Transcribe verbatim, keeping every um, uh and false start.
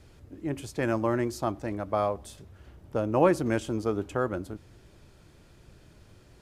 interested in learning something about the noise emissions of the turbines.